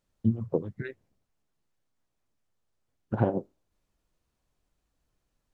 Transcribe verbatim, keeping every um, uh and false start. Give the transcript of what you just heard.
Ừ, của cái-